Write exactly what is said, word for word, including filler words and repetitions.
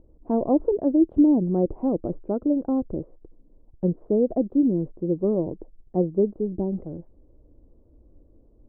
How often a rich man might help a struggling artist and save a genius to the world, as did this banker.